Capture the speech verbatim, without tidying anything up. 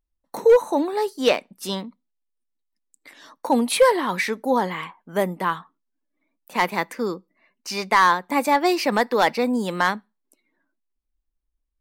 哭红了眼睛。孔雀老师过来问道：跳跳兔，知道大家为什么躲着你吗？